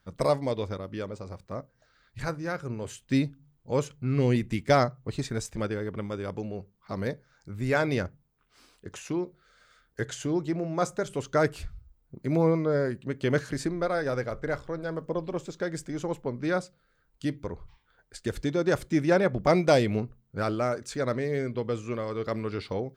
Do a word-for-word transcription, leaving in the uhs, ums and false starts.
τραυματοθεραπεία μέσα σε αυτά. Είχα διαγνωστεί ως νοητικά, όχι συναισθηματικά και πνευματικά που μου είχαμε, διάνοια. Εξού, εξού και ήμουν μάστερ στο σκάκι. Ήμουν ε, και μέχρι σήμερα για δεκατρία χρόνια είμαι πρόεδρος της Σκακιστικής Ομοσπονδίας Κύπρου. Σκεφτείτε ότι αυτή η διάνοια που πάντα ήμουν, αλλά έτσι για να μην το παίζουν να το κάνω και show,